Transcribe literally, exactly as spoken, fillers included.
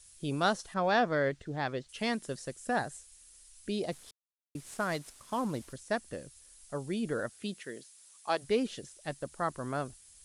He must, however, to have his chance of success, be a besides calmly perceptive, a reader of features, audacious at the proper moment.